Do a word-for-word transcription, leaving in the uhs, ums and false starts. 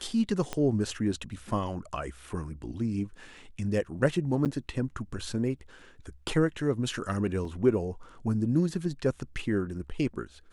key to the whole mystery is to be found, I firmly believe, in that wretched woman's attempt to personate the character of Mister Armadale's widow when the news of his death appeared in the papers.